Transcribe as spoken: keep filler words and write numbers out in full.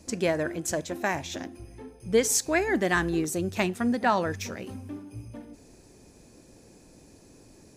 together in such a fashion. This square that I'm using came from the Dollar Tree.